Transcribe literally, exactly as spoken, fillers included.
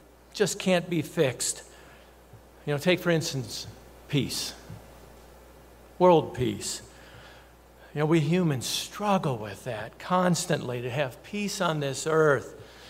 just can't be fixed. You know, take for instance, peace, world peace. You know, we humans struggle with that constantly, to have peace on this earth.